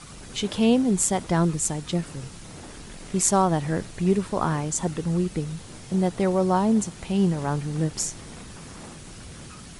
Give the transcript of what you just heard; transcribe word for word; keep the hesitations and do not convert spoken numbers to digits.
She came and sat down beside Geoffrey. He saw that her beautiful eyes had been weeping, and that there were lines of pain around her lips.